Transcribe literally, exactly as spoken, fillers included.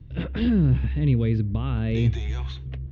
Anyways, bye. Anything else?